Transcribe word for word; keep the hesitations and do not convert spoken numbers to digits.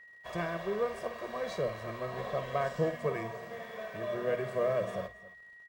time we run some commercials, and when we come back, hopefully you'll be ready for us.